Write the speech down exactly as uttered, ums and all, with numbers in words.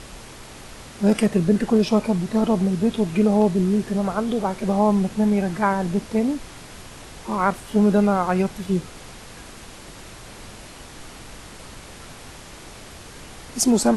وهي كانت البنت كل شويه كانت بتهرب من البيت وتجيله هو بالليل تنام عنده، وبعد كده هو اما تنام يرجعها على البيت تاني. اه عارف الفيلم ده انا عيطت فيه. اسمه سام